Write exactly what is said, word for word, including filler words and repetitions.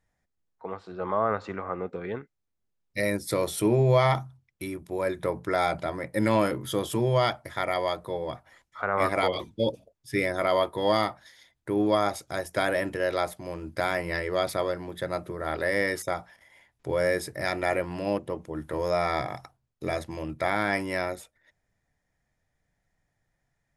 ¿Cómo se llamaban? Así los anoto bien. En Sosúa y Puerto Plata. Me- No, en Sosúa, Jarabacoa. En Jarabacoa. Jarabacoa, sí, en Jarabacoa tú vas a estar entre las montañas y vas a ver mucha naturaleza. Puedes andar en moto por todas las montañas.